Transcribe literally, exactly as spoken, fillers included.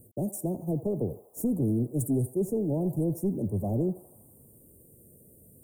That's not hyperbole. TruGreen is the official lawn care treatment provider